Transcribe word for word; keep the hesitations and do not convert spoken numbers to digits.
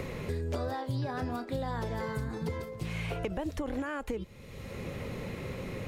Todavía no aclara. E bentornate